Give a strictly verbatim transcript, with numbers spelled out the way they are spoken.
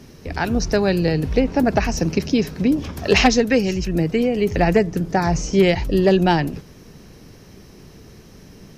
على المستوى البلاد ثم تحسن كيف كيف كبير. الحاجه الباهيه اللي في المهديه اللي في العدد نتاع السياح الالمان